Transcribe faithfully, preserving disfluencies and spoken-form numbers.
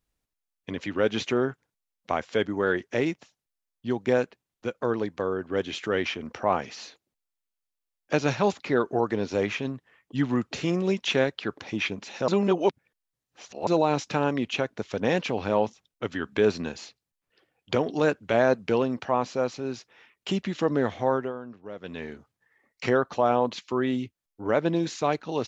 And if you register by February eighth, you'll get the early bird registration price. As a healthcare organization, you routinely check your patient's health. When was the last time you checked the financial health of your business? Don't let bad billing processes keep you from your hard-earned revenue. CareCloud's free revenue cycle